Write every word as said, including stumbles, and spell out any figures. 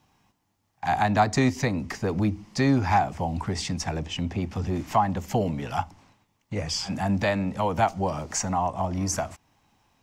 And I do think that we do have on Christian television people who find a formula. Yes. And, and then, oh, that works, and I'll, I'll use that.